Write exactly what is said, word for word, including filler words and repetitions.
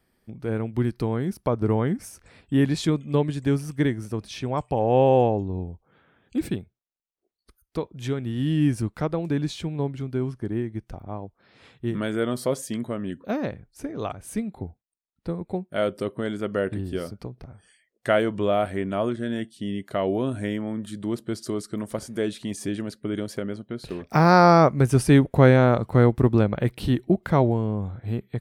eram bonitões, padrões, e eles tinham o nome de deuses gregos. Então tinham Apolo, enfim, Dionísio, cada um deles tinha um nome de um deus grego e tal. E... Mas eram só cinco, amigo. É, sei lá, cinco? Então eu... Com... É, eu tô com eles abertos aqui, ó. Isso, então tá. Caio Blá, Reinaldo Gianecchini, Cauã Raymond, duas pessoas que eu não faço ideia de quem seja, mas poderiam ser a mesma pessoa. Ah, mas eu sei qual é, a, qual é o problema. É que o Cauã... É